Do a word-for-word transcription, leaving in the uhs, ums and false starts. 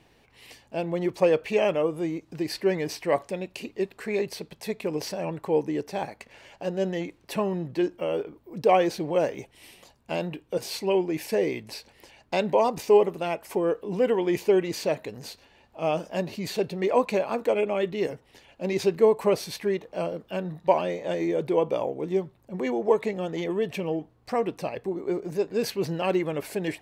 And when you play a piano, the, the string is struck, and it, it creates a particular sound called the attack. And then the tone di uh, dies away and uh, slowly fades. And Bob thought of that for literally thirty seconds. Uh, and he said to me, okay, I've got an idea. And he said, go across the street uh, and buy a, a doorbell, will you? And we were working on the original prototype. This was not even a finished